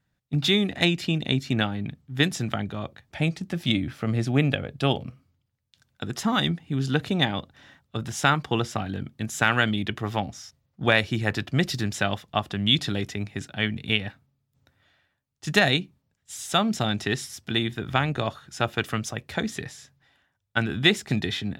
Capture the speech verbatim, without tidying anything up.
In June eighteen eighty-nine, Vincent van Gogh painted the view from his window at dawn. At the time, he was looking out of the Saint Paul Asylum in Saint-Rémy-de-Provence, where he had admitted himself after mutilating his own ear. Today, some scientists believe that Van Gogh suffered from psychosis, and that this condition